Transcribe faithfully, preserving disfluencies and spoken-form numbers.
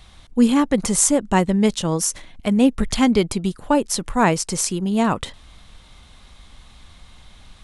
We happened to sit by the Mitchells, and they pretended to be quite surprised to see me out.